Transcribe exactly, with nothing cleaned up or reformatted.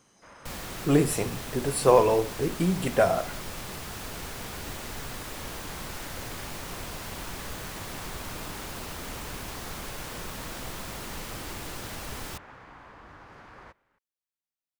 Listen to the solo of the E-guitar.